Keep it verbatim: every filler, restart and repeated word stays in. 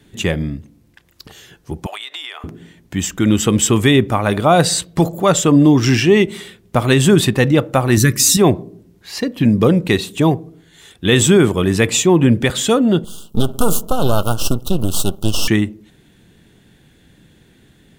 Vous pourriez dire, puisque nous sommes sauvés par la grâce, pourquoi sommes-nous jugés par les œuvres, c'est-à-dire par les actions? C'est une bonne question. Les œuvres, les actions d'une personne ne peuvent pas la racheter de ses péchés.